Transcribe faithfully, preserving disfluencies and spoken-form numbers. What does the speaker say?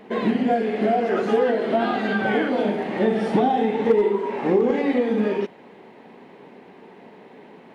United Colors here at Mountain England. It's Scotty P leading the